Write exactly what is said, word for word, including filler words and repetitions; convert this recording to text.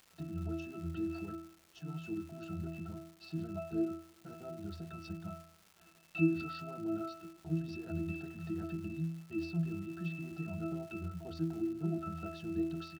Une voiture de quel fouet, tuant sur le coup son occupant, Sylvain Martel, un homme de cinquante-cinq ans, qu'il Joshua Monast conduisait avec des facultés affaiblies et sans permis puisqu'il était en attente d'un procès pour une autre infraction d'intoxication.